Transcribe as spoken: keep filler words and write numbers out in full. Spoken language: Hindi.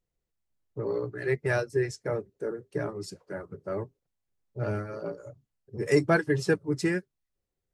तो मेरे ख्याल से इसका उत्तर क्या हो सकता है, बताओ। अ, एक बार फिर से पूछिए।